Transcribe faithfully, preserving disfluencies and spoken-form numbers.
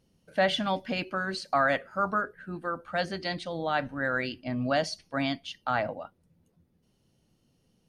Professional papers are at Herbert Hoover Presidential Library in West Branch, Iowa.